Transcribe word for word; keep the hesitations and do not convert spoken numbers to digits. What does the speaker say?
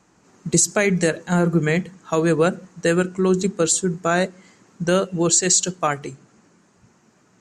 Despite their argument, however, they were closely pursued by the Worcester party.